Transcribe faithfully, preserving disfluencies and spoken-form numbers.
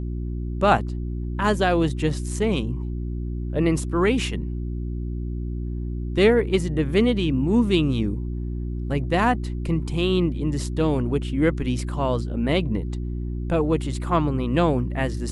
but, as I was just saying, an inspiration. There is a divinity moving you, like that contained in the stone which Euripides calls a magnet, but which is commonly known as the